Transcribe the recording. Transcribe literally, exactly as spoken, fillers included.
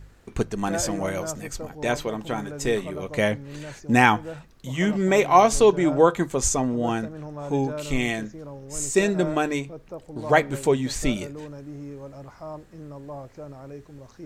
put the money somewhere else next month. That's what I'm trying to tell you, okay? Now, you may also be working for someone who can send the money right before you see it.